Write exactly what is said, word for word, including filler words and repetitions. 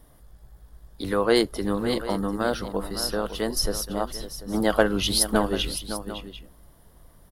Il aurait été nommé en hommage au professeur Jens Esmark, minéralogiste norvégien.